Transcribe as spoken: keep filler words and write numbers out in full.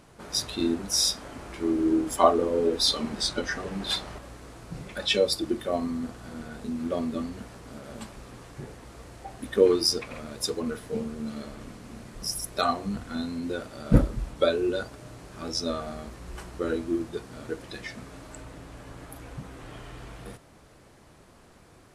skills to follow some discussions. I chose to become uh, in London uh, because uh, it's a wonderful uh, town, and uh, Bell has a very good uh, reputation.